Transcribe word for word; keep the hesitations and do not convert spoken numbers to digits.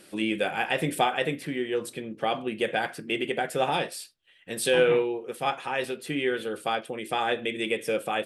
believe that I, I think five, I think two-year yields can probably get back to maybe get back to the highs. And so okay. the five, highs of two years are five twenty-five. Maybe they get to five